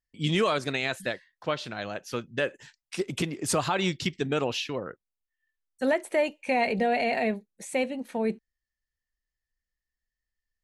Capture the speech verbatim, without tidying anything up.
You knew I was going to ask that question, Ayelet. So that can you, so how do you keep the middle short? So let's take, uh, you know, a, a saving for